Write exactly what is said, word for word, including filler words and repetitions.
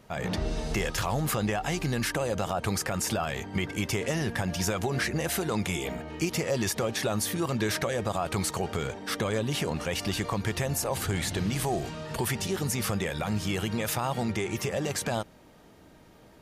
Der Traum von der eigenen Steuerberatungskanzlei. Mit E T L kann dieser Wunsch in Erfüllung gehen. E T L ist Deutschlands führende Steuerberatungsgruppe. Steuerliche und rechtliche Kompetenz auf höchstem Niveau. Profitieren Sie von der langjährigen Erfahrung der E T L-Experten.